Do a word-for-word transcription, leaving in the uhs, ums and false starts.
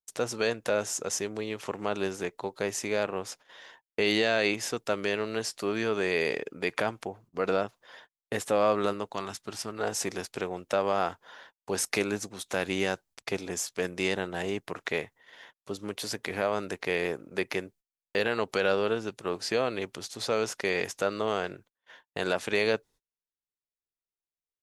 estas ventas así muy informales de coca y cigarros, ella hizo también un estudio de, de campo, ¿verdad? Estaba hablando con las personas y les preguntaba pues qué les gustaría que les vendieran ahí, porque pues muchos se quejaban de que, de que eran operadores de producción y pues tú sabes que estando en, en la friega